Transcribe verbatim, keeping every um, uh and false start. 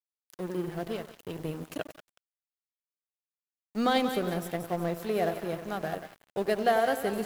och lyhördhet kring din kropp. Mindfulness kan komma i flera skepnader och att lära sig